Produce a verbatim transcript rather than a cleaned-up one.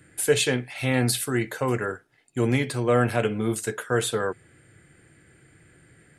Efficient hands-free coder, you'll need to learn how to move the cursor